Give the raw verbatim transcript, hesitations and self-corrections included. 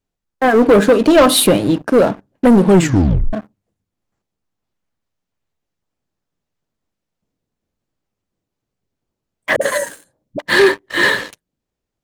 那如果说一定要选一个，那你会选呢？